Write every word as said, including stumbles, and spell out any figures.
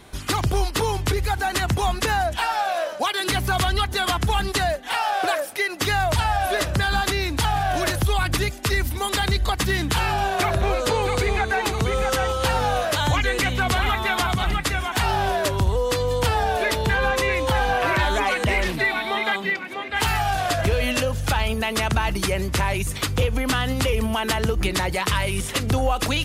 Your boom boom bigger than a Bombay. Hey. What then get seven you never bonde? Hey. Black skin girl, hey. Sweet melanin. Hey. Who is so addictive, monga nicotine. Hey. Your boom boom bigger than you, bigger than you. Hey. What then get seven you never bonde? Sweet melanin. Who is so addictive, monga nicotine. Girl, you look fine and your body entice. Every man they wanna look in at your eyes. Do a quick